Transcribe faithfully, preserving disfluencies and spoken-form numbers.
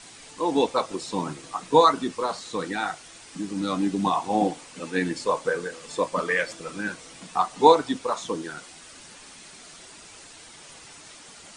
Vamos voltar para o sonho. Acorde para sonhar, diz o meu amigo Marrom, também em sua palestra, né? Acorde para sonhar.